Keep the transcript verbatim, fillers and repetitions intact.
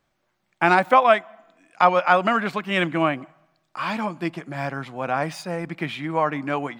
And I felt like, I, w- I remember just looking at him going, I don't think it matters what I say because you already know what